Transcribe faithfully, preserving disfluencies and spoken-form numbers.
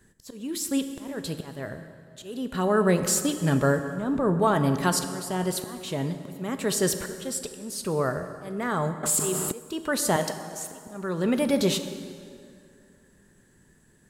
So you sleep better together. J D Power ranks Sleep Number number one in customer satisfaction with mattresses purchased in-store. And now, save fifty percent on the Sleep Number limited edition.